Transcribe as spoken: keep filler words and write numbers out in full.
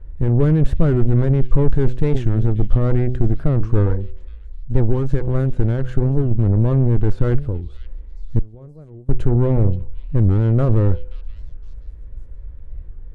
and when, in spite of the many protestations of the party to the contrary, there was at length an actual movement among their disciples, and one went over to Rome, and then another,